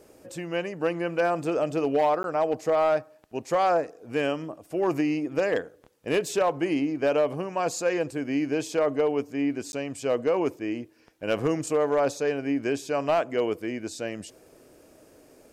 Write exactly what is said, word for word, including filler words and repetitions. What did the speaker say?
too many, bring them down to unto the water, and I will try will try them for thee there. And it shall be that of whom I say unto thee, this shall go with thee, the same shall go with thee. And of whomsoever I say unto thee, this shall not go with thee, the same shall